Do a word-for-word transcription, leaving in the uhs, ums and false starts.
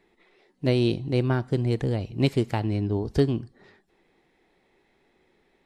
ได้ได้มากขึ้นเรื่อยๆนี่คือการเรียนรู้ซึ่ง